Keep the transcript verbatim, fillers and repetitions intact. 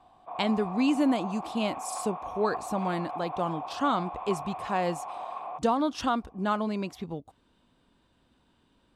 And the reason that you can't support someone like Donald Trump is because Donald Trump not only makes people